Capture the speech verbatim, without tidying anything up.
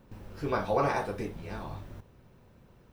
คือหมายความว่านายอาจจะติดอย่างเงี้ยหรอ